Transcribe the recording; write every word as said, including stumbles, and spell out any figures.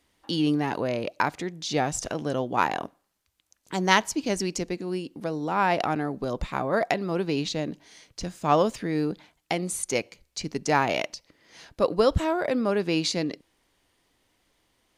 eating that way after just a little while. And that's because we typically rely on our willpower and motivation to follow through and stick to the diet. But willpower and motivation